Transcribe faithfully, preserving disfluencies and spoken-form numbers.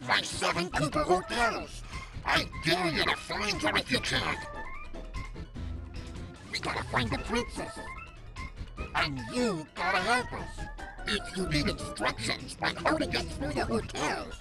My seven Koopa hotels! I dare you to find them if you can! We gotta find the princess! And you gotta help us! If you need instructions on how to get through the hotels,